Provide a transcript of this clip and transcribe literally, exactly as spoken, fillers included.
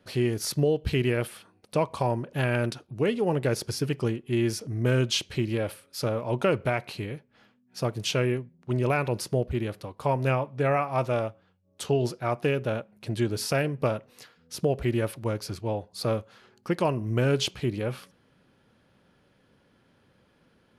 here, small P D F dot com, and where you want to go specifically is merge P D F. So I'll go back here so I can show you when you land on small P D F dot com. Now, there are other tools out there that can do the same, but small P D F works as well. So click on merge P D F.